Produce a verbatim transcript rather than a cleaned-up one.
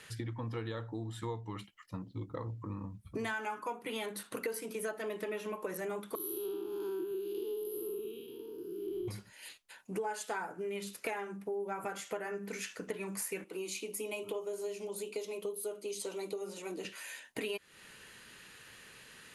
conseguir contrariar com o seu oposto, portanto acaba por não... Não, não, compreendo, porque eu sinto exatamente a mesma coisa, não te... De lá está, neste campo há vários parâmetros que teriam que ser preenchidos e nem todas as músicas, nem todos os artistas, nem todas as bandas preenchem